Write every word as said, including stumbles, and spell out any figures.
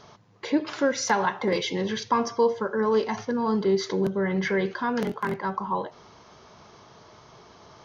Kupffer cell activation is responsible for early ethanol-induced liver injury, common in chronic alcoholics.